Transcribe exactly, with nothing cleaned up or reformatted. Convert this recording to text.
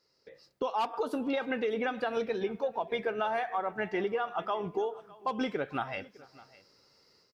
तो आपको सिंपली अपने टेलीग्राम चैनल के लिंक को कॉपी करना है और अपने टेलीग्राम अकाउंट को पब्लिक रखना है।